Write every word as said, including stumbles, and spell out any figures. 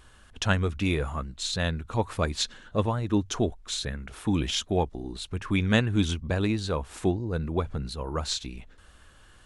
a time of deer hunts and cockfights, of idle talks and foolish squabbles between men whose bellies are full and weapons are rusty.